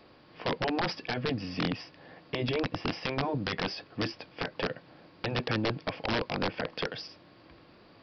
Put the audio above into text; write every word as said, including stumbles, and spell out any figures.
For almost every disease, aging is the single biggest risk factor, independent of all other factors.